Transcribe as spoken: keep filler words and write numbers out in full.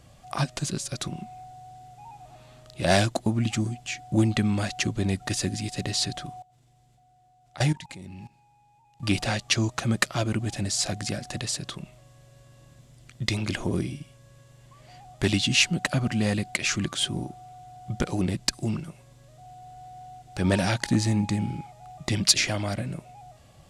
አልተጸጸቱም። ያዕቆብ ልጆች ወንድማቸው በነገሰ ጊዜ ተደሰቱ። አይሁድ ግን ጌታቸው ከመቃብር በተነሳ ጊዜ አልተደሰቱም። ድንግል ሆይ በልጅሽ መቃብር ላይ ያለቀሽው ልቅሶ በእውነት ጥዑም ነው፣ በመላእክት ዘንድም ድምጽሽ ያማረ ነው።